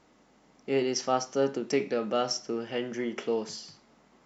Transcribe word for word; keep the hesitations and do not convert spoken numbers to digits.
it is faster to take the bus to Hendry Close